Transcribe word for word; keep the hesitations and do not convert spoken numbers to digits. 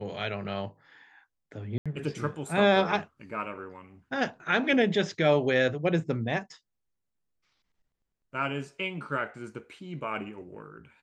well, I don't know. The it's a triple stumper. Uh, I, I got everyone. Uh, I'm going to just go with, what is the Met? That is incorrect. It is the Peabody Award.